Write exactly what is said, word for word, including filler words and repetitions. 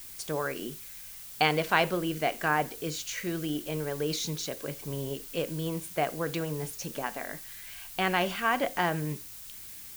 story. And if I believe that God is truly in relationship with me, it means that we're doing this together. And I had um,